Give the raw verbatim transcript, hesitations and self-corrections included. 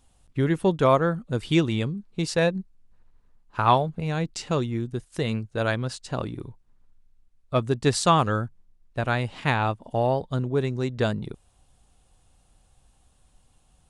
"Beautiful daughter of Helium," he said, "how may I tell you the thing that I must tell you, of the dishonor that I have all unwittingly done you?"